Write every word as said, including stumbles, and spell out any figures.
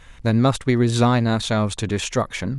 then must we resign ourselves to destruction?